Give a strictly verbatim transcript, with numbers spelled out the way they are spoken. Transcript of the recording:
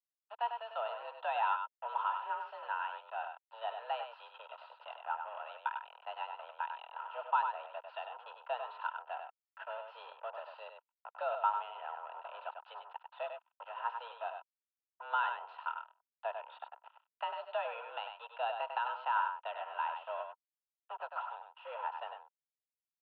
在思索一次，对啊，我们好像是拿一个人类集体的时间，比方说我的一百年，再加你的一百年，然后就换了一个整体更长的科技或者是各方面人文的一种进展，所以我觉得它是一个漫长的旅程。但是对于每一个在当下的人来说，那个恐惧还是很